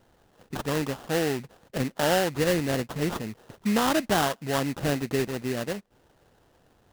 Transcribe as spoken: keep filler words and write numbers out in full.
is going to hold an all-day meditation, not about one candidate or the other,